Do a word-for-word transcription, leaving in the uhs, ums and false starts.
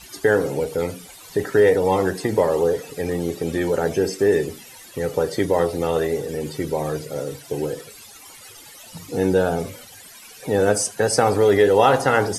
experiment with them to create a longer two-bar lick, and then you can do what I just did. You know, play two bars of melody and then two bars of the lick. And, uh, you know, that's, that sounds really good. A lot of times it's